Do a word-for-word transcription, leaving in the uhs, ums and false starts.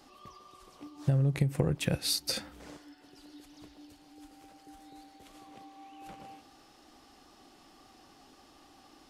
I'm looking for a chest.